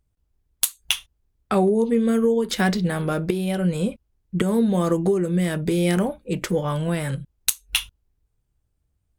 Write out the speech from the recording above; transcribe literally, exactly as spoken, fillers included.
Awobi ma ruko cati namba abiro-ni dong omoto golo me abiro i tuk angwen.